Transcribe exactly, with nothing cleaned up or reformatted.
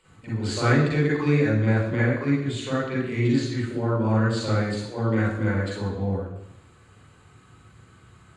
It was scientifically and mathematically constructed ages before modern science or mathematics were born.